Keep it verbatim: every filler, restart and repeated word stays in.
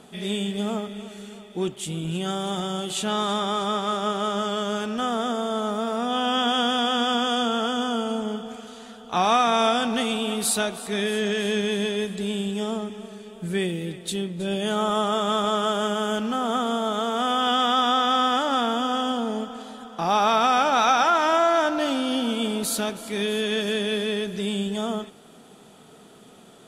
दियां उच्चियां शाना आ नहीं सकदियां विच बयाना आ नहीं सकदियां